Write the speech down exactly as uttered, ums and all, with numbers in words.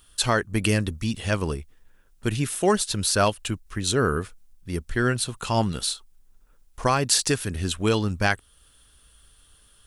His heart began to beat heavily, but he forced himself to preserve the appearance of calmness. Pride stiffened his will and back.